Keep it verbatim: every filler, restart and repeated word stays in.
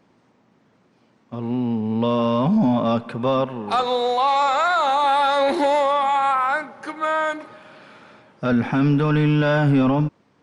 আল্লাহু আকবার আল্লাহু আকবার আলহামদুলিল্লাহি রাব্বিল